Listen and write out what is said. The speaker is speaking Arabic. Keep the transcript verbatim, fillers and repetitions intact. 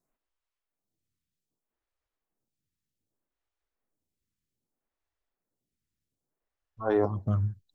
ايوه فاهم.